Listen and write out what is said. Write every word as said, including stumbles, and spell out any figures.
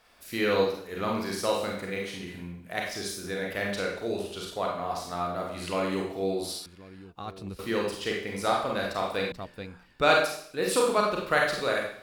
field, as long as there's cell phone connection, you can access the Zenacanto calls, which is quite nice. And I've used a lot of your calls out in the field to check things up and that type thing. But let's talk about the practical